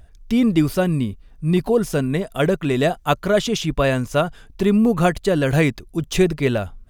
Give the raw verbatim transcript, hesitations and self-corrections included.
तीन दिवसांनी, निकोल्सनने अडकलेल्या अकराशे शिपायांचा त्रिम्मूघाटच्या लढाईत उच्छेद केला.